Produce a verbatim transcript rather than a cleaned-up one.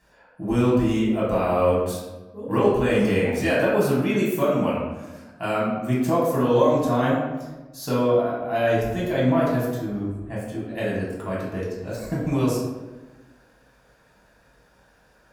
will be about role-playing games. Yeah, that was a really fun one. Um, we talked for a long time, so I, I think I might have to have to edit it quite a bit. we'll